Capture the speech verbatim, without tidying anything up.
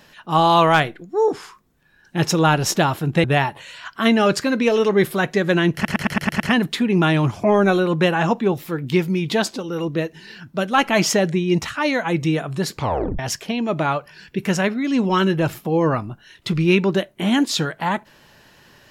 All right. Woo. That's a lot of stuff. And thank that. I know it's going to be a little reflective, and I'm kind of tooting my own horn a little bit. I hope you'll forgive me just a little bit. But like I said, the entire idea of this podcast came about because I really wanted a forum to be able to answer act